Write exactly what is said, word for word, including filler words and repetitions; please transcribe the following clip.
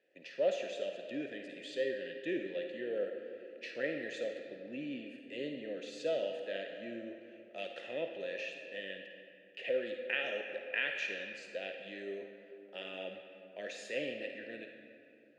and trust yourself to do the things that you say you're going to do. Like you're training yourself to believe in yourself that you accomplish and carry out the actions that you um, are saying that you're going to